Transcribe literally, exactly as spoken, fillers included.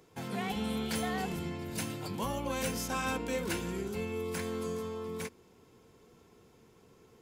I'm always happy with you.